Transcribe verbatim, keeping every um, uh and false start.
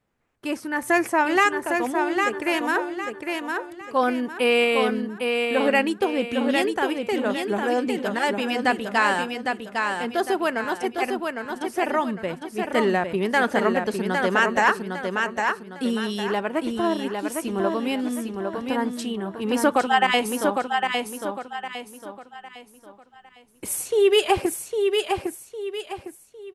que es una salsa blanca, una salsa blanca de crema, de crema, con, eh, con eh, los granitos de pimienta, ¿viste? Los, pimienta, los redonditos, nada de pimienta picada. Pimienta picada. Entonces, bueno, no se, entonces, bueno, no, no se rompe, no se rompe. La pimienta no se rompe, entonces no te mata, no te mata. Y la verdad que estaba riquísimo, lo comí en un restaurante chino y me hizo acordar a eso, me hizo acordar a eso, me hizo acordar a eso. Sí, vi, es, sí, vi, es, sí, vi, es, sí.